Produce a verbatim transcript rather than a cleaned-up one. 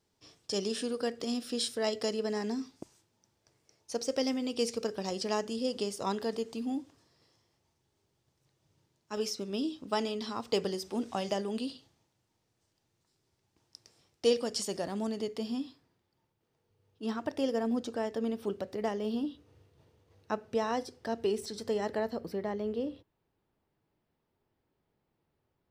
चलिए शुरू करते हैं फ़िश फ्राई करी बनाना। सबसे पहले मैंने गैस के ऊपर कढ़ाई चढ़ा दी है। गैस ऑन कर देती हूँ। अब इसमें मैं one and half table spoon oil डालूँगी। तेल को अच्छे से गर्म होने देते हैं। यहाँ पर तेल गर्म हो चुका है तो मैंने फूल पत्ते डाले हैं। अब प्याज का पेस्ट जो तैयार करा था उसे डालेंगे।